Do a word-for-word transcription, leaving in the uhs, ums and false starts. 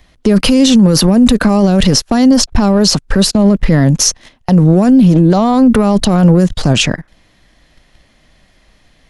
The occasion was one to call out his finest powers of personal appearance, and one he long dwelt on with pleasure.